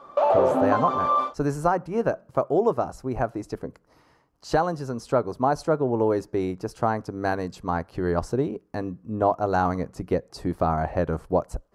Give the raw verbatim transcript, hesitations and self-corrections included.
because they are not known. So there's this idea that for all of us, we have these different challenges and struggles. My struggle will always be just trying to manage my curiosity and not allowing it to get too far ahead of what's